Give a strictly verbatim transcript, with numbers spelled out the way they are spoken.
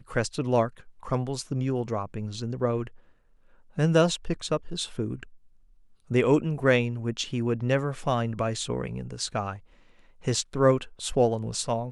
The crested lark crumbles the mule droppings in the road, and thus picks up his food, the oaten grain which he would never find by soaring in the sky, his throat swollen with song.